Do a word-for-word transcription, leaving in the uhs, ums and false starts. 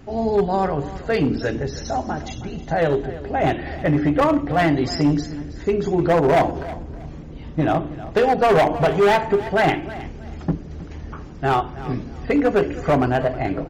whole lot of things, and there's so much detail to plan. And if you don't plan these things, things will go wrong. You know, they will go wrong, but you have to plan. Now, think of it from another angle.